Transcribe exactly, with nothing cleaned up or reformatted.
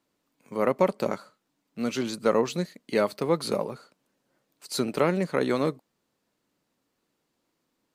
в аэропортах, на железнодорожных и автовокзалах, в центральных районах